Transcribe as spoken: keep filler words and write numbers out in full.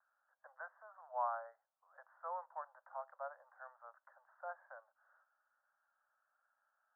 And this is why it's so important to talk about it in terms of confession.